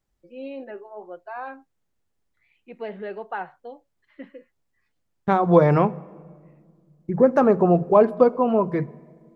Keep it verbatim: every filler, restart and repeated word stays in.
Luego Bogotá y pues luego Pasto. Ah, bueno. Y cuéntame como cuál fue como que